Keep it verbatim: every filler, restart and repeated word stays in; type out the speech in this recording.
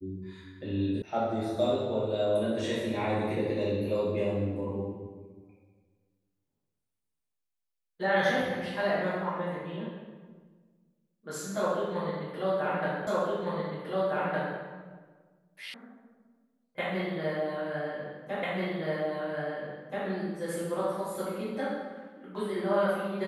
ال حد يختلط، ولا ولا انت شايف ان عادي كده كده الكلاود بيأمن برضه؟ لا انا شايف ان مفيش حاجه امنه طبعا مية في المية. بس انت لو تضمن ان الكلاود عندك انت لو تضمن ان الكلاود عندك تعمل آه، تعمل آه، تعمل زي سيرفرات خاصه بيك انت. الجزء اللي هو فيه